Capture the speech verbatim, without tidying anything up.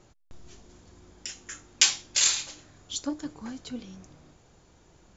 что такое тюлень